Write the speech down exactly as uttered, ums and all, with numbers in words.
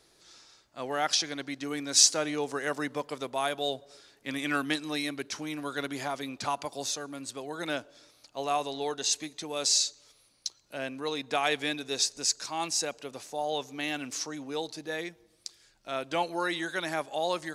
Uh, we're actually going to be doing this study over every book of the Bible, and intermittently in between we're going to be having topical sermons, but we're going to allow the Lord to speak to us and really dive into this, this concept of the fall of man and free will today. Uh, don't worry, you're going to have all of your